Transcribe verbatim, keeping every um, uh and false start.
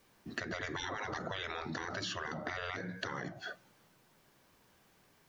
che derivavano da quelle montate sulla L-Type.